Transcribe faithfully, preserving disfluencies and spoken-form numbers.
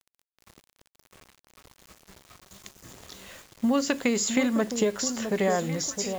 музыка из фильма текст реальность